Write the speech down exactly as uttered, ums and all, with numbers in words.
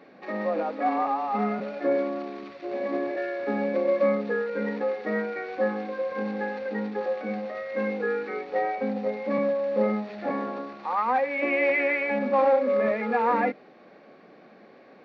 I don't think I